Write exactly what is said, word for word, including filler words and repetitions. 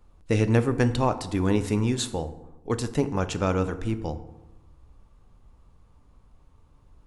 They had never been taught to do anything useful or to think much about other people.